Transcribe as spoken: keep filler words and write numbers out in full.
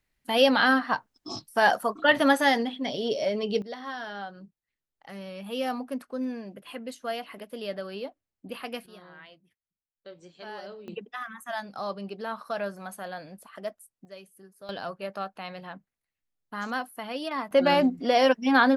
فهي معاها حق. ففكرت مثلا ان احنا ايه نجيب لها. آه، هي ممكن تكون بتحب شوية الحاجات اليدوية، دي حاجة فيها اه. عادي. طب دي حلوة قوي. فبنجيب لها مثلا اه بنجيب لها خرز مثلا، حاجات زي الصلصال او كده تقعد تعملها. فاهمة؟ فهي هتبعد امم لا إراديا عن